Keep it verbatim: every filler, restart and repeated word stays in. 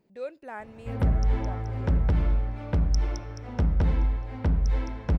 Don't plan meals around family.